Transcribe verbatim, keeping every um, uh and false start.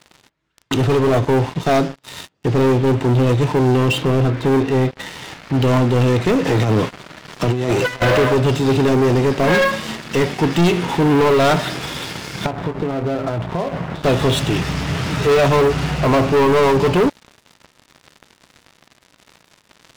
এইফালে পৰা আকৌ সাত এইফালে পোন্ধৰ একে ষোল্ল ছয় সাত এক দহ দহ একে এঘাৰ আৰু ইয়াৰ পদ্ধতি দেখিলে আমি এনেকৈ পাওঁ এক কোটি ষোল্ল লাখ সাতসত্তৰ হাজাৰ আঠশ ছয়ষষ্ঠি এয়া হ'ল আমাৰ পুৰণা অংকটো